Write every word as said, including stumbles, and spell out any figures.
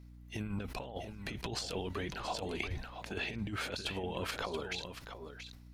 In Nepal, people celebrate Holi, the Hindu festival of colors.